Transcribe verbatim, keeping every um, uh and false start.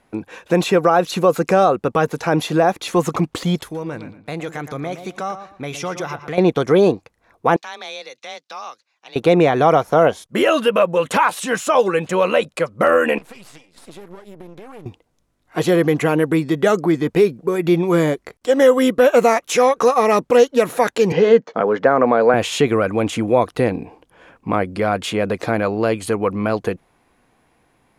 Then she arrived, she was a girl, but by the time she left, she was a complete woman. When you come to Mexico, make sure you have plenty to drink. One time I ate a dead dog, and it gave me a lot of thirst. Beelzebub will toss your soul into a lake of burning feces. Is that what you've been doing? I should have been trying to breed the dog with the pig, but it didn't work. Give me a wee bit of that chocolate or I'll break your fucking head. I was down on my last cigarette when she walked in. My God, she had the kind of legs that would melt it.